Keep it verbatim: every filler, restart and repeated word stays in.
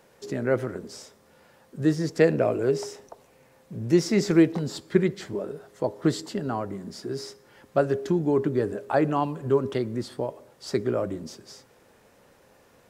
reference. This is ten dollars. This is written spiritual for Christian audiences, but the two go together. I normally don't take this for secular audiences.